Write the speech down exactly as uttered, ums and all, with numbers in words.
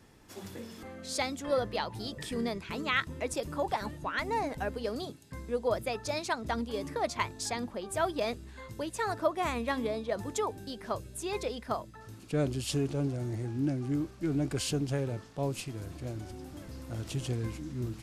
山猪肉的表皮 Q 嫩弹牙，而且口感滑嫩而不油腻。如果再沾上当地的特产山葵椒盐，微呛的口感让人忍不住一口接着一口。这样子吃当然很嫩，用用那个生菜来包起来，这样子，啊，吃起来又